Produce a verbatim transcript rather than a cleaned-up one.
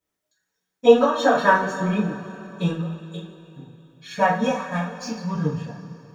انگار چهارشنبه سوری بود، انگار عید بود، شبیه همه چیز بود اون شب.